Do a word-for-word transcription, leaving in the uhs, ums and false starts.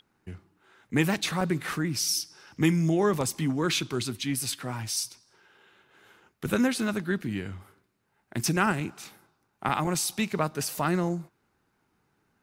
you. May that tribe increase. May more of us be worshipers of Jesus Christ. But then there's another group of you. And tonight, I want to speak about this final